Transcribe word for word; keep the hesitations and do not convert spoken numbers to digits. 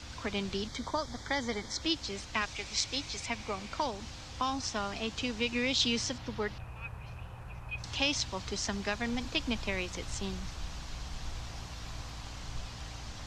Awkward indeed to quote the president's speeches after the speeches have grown cold. Also, a too vigorous use of the word democracy is distasteful to some government dignitaries, it seems.